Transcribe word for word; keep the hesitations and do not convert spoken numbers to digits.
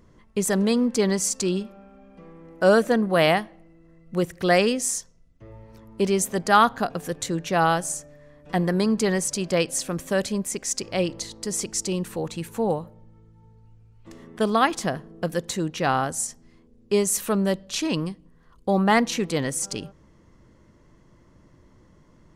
is a Ming Dynasty earthenware with glaze. It is the darker of the two jars, and the Ming Dynasty dates from thirteen sixty-eight to sixteen forty-four. The lighter of the two jars is from the Qing or Manchu Dynasty.